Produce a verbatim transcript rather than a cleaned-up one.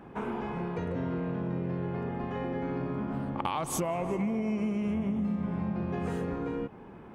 I saw the moon